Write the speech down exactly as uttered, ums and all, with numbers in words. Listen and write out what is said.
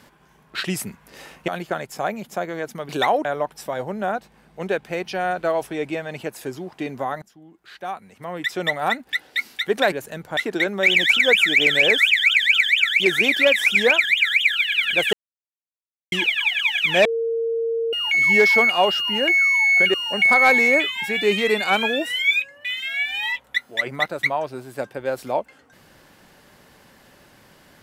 schließen. Ich kann eigentlich gar nicht zeigen. Ich zeige euch jetzt mal, wie laut der Lok zweihundert und der Pager darauf reagieren, wenn ich jetzt versuche, den Wagen zu starten. Ich mache mal die Zündung an. Wird gleich das Empire hier drin, weil hier eine Zusatzsirene ist. Ihr seht jetzt hier, dass die Meldung hier schon ausspielt. Könnt ihr, und parallel seht ihr hier den Anruf. Boah, ich mache das mal aus, das ist ja pervers laut.